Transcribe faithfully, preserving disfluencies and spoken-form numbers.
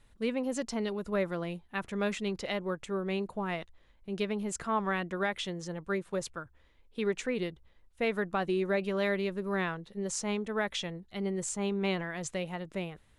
Leaving his attendant with Waverly, after motioning to Edward to remain quiet and giving his comrade directions in a brief whisper, he retreated, favored by the irregularity of the ground, in the same direction and in the same manner as they had advanced.